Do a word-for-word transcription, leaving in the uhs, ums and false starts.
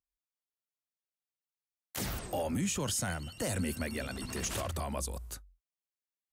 A műsorszám termék megjelenítést tartalmazott.